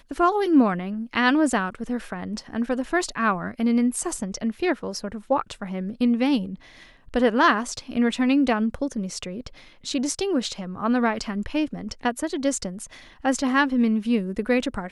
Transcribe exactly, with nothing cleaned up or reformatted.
The following morning, Anne was out with her friend, and for the first hour in an incessant and fearful sort of watch for him, in vain. But at last, in returning down Pulteney Street, she distinguished him on the right-hand pavement at such a distance as to have him in view the greater part